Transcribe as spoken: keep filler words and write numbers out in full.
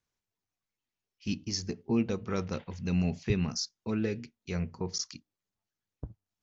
He is the older brother of the more famous Oleg Yankovsky.